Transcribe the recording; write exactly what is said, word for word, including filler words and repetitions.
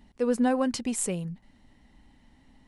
There was no one to be seen.